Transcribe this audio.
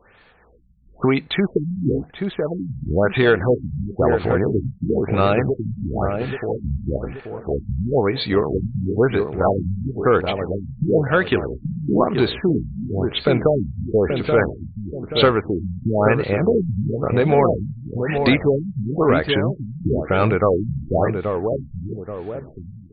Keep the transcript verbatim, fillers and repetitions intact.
Suite two seventy, two seventy. That's here in Hilton, California. Nine, nine, four, four. Always your visit. Church. Hercules. Love to see. Spend time face to face. Services nine and Sunday morning. Details, direction. Found at our found at our web.